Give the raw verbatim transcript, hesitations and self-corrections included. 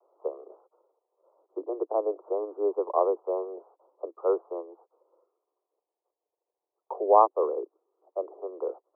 things. The independent changes of other things and persons cooperate and hinder